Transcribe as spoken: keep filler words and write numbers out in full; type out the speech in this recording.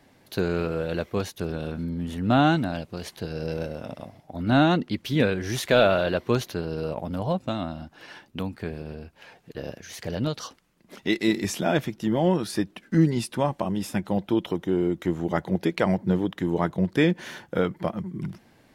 euh, la poste euh, musulmane, la poste euh, en Inde, et puis euh, jusqu'à la poste euh, en Europe, hein, donc euh, jusqu'à la nôtre. Et, et, et cela, effectivement, c'est une histoire parmi cinquante autres que, que vous racontez, quarante-neuf autres que vous racontez. Euh, par,